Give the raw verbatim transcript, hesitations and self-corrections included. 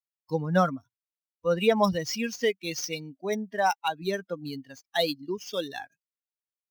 Como norma, podríamos decirse que se encuentra abierto mientras hay luz solar.